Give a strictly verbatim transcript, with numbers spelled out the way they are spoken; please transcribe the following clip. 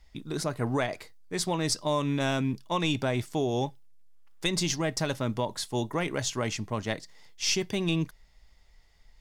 It looks like a wreck. This one is on um, on eBay for vintage red telephone box for great restoration project. Shipping in...